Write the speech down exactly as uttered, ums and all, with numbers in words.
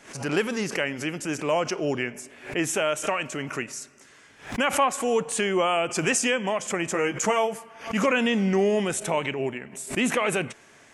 to deliver these games even to this larger audience is uh, starting to increase. Now fast forward to, uh, to this year, March twenty twelve, you've got an enormous target audience. These guys are